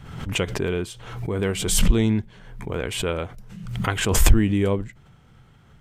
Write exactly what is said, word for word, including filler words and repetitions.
object it is, whether it's a spleen, whether it's a actual three D object.